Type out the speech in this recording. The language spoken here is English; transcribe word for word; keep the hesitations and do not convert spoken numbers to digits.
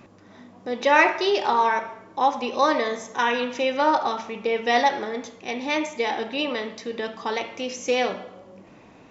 majority are of the owners are in favour of redevelopment and hence their agreement to the collective sale